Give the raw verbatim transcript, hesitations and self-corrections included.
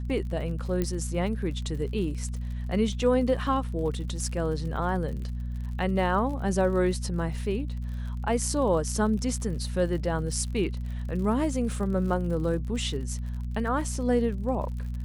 bit that encloses the anchorage to the east and is joined at half-water to Skeleton Island. And now, as I rose to my feet, I saw, some distance further down the spit, and rising from among the low bushes, an isolated rock,